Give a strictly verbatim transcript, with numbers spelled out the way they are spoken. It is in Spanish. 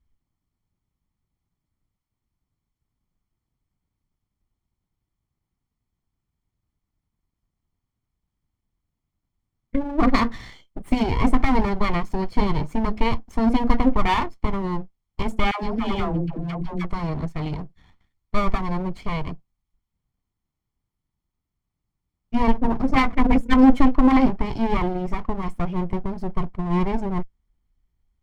Sí, esta también es buena, estuvo chévere, sino que son cinco temporadas, pero este año fue la única, la quinta todavía no ha salido, pero también es muy chévere. Y el cómo- o sea, te muestra mucho el cómo la gente idealiza como a esta gente con superpoderes,